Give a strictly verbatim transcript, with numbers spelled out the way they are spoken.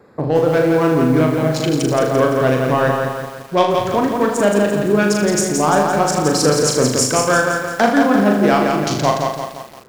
a hold of anyone when you have questions about your credit card? Well, with twenty-four seven U S-based live customer service from Discover, everyone has the option to talk.